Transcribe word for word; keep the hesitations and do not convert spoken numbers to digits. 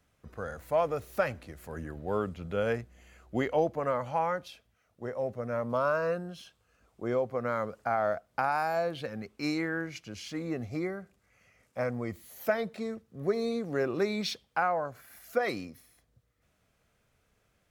Prayer. Father, thank you for your word today. We open our hearts, we open our minds, we open our, our eyes and ears to see and hear, and we thank you. We release our faith